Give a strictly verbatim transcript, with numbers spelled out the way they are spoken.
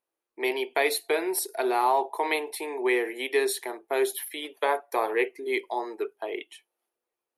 Many pastebins allow commenting where readers can post feedback directly on the page.